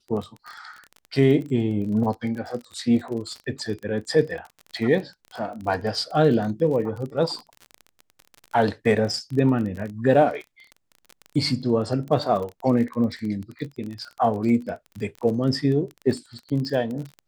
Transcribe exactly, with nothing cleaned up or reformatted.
esposo, que eh, no tengas a tus hijos, etcétera, etcétera. ¿Sí ves? O sea, vayas adelante o vayas atrás, alteras de manera grave. Y si tú vas al pasado con el conocimiento que tienes ahorita de cómo han sido estos quince años,